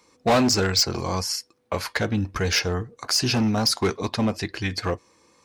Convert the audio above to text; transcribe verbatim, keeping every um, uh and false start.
Once there is a loss of cabin pressure, oxygen mask will automatically drop.